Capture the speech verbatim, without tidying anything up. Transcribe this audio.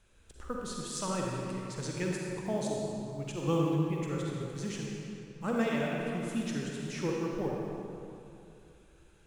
The purpose of side case as against the causal one, which alone interested the physician, I may add a few features to the short report.